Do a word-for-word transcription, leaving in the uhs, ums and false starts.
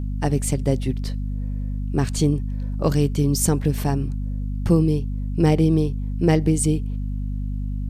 avec celle d'adulte. Martine aurait été une simple femme, paumée, mal aimée, mal baisée,